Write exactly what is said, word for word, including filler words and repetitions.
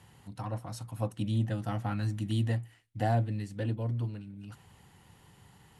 وتعرف على ثقافات جديدة وتعرف على ناس جديدة. ده بالنسبة لي برضو من